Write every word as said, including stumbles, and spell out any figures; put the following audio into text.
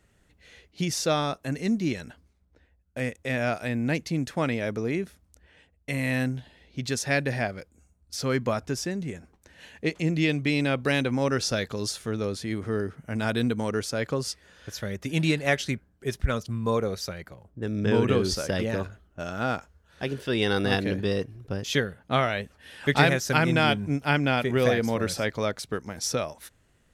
he saw an Indian uh, in nineteen twenty, I believe, and he just had to have it. So he bought this Indian. Indian being a brand of motorcycles, for those of you who are not into motorcycles. That's right. The Indian actually is pronounced motorcycle. The motorcycle. Yeah. Ah. I can fill you in on that okay. in a bit, but sure. All right. Victor I'm, has some I'm Indian not. I'm not really a motorcycle expert myself.